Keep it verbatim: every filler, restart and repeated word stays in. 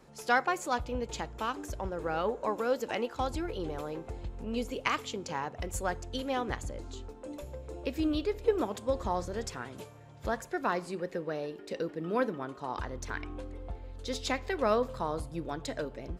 Start by selecting the checkbox on the row or rows of any calls you are emailing, and use the Action tab and select Email Message. If you need to view multiple calls at a time, Flex provides you with a way to open more than one call at a time. Just check the row of calls you want to open,